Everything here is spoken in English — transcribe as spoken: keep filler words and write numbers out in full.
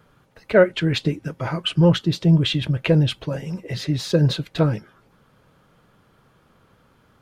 The characteristic that perhaps most distinguishes McKenna's playing is his sense of time.